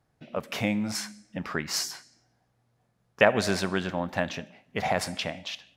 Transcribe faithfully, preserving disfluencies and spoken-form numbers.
of kings and priests. That was his original intention. It hasn't changed.